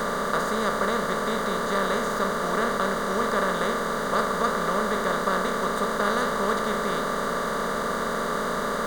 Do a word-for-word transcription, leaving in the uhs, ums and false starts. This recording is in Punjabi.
ਅਸੀਂ ਆਪਣੇ ਵਿੱਤੀ ਟੀਚਿਆਂ ਲਈ ਸੰਪੂਰਨ ਅਨੁਕੂਲ ਕਰਨ ਲਈ ਵੱਖ-ਵੱਖ ਲੋਨ ਵਿਕਲਪਾਂ ਦੀ ਉਤਸੁਕਤਾ ਨਾਲ ਖੋਜ ਕੀਤੀ।